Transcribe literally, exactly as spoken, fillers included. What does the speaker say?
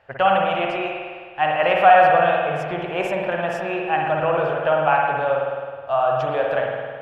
return immediately, and array five is going to execute asynchronously and control is returned back to the uh, Julia thread.